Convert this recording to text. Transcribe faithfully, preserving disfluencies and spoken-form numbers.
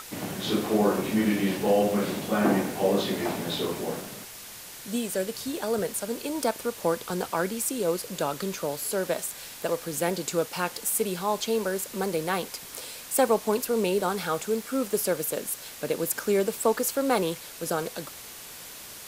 support and community involvement in planning, policy making, and so forth. These are the key elements of an in-depth report on the R D C O's dog control service that were presented to a packed City Hall chambers Monday night. Several points were made on how to improve the services, but it was clear the focus for many was on